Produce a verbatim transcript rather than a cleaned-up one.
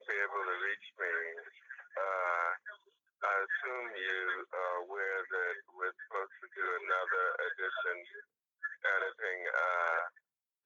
be able to reach me. Uh, I assume you are aware that we're supposed to do another edition editing uh,